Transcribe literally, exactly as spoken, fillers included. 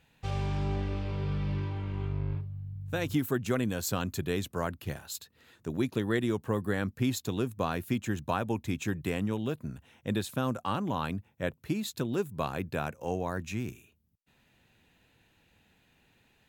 Thank you for joining us on today's broadcast. The weekly radio program Peace to Live By features Bible teacher Daniel Litton and is found online at peace to live by dot org.